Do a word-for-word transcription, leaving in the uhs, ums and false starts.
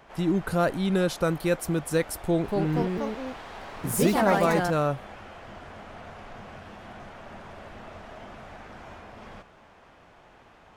Die Ukraine stand jetzt mit sechs Punkten. Punkt, Punkt, Punkt. Sicher, Sicher weiter. weiter.